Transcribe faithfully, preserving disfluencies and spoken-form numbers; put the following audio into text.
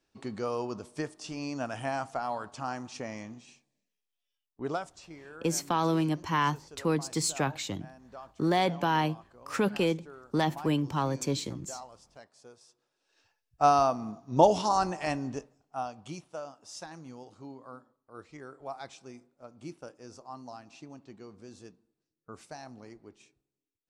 ago with a fifteen and a half hour time change. We left here is following a path towards destruction, led by crooked left-wing politicians. Dallas, Texas. Um, Mohan and uh, Geetha Samuel, who are, are here, well, actually, uh, Geetha is online. She went to go visit her family, which